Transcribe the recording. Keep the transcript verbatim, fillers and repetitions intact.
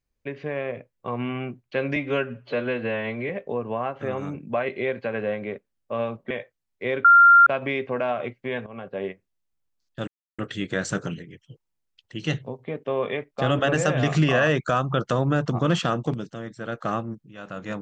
से हम चंडीगढ़ चले जाएंगे और वहां से हाँ हम हाँ। बाय एयर चले जाएंगे, एयर का भी थोड़ा एक्सपीरियंस होना चाहिए। चलो ठीक है, ऐसा कर लेंगे फिर। ठीक है। ओके, तो एक चलो काम मैंने करे। सब लिख लिया है, हाँ। एक काम करता हूँ मैं तुमको हाँ। ना शाम को मिलता हूँ, एक जरा काम याद आ गया